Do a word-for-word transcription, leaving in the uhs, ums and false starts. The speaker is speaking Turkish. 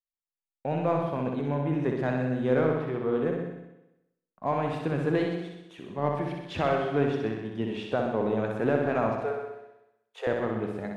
Ondan sonra Immobile de kendini yere atıyor böyle. Ama işte mesela ilk hafif charge'la işte bir girişten dolayı mesela penaltı şey yapabilirsin. Yani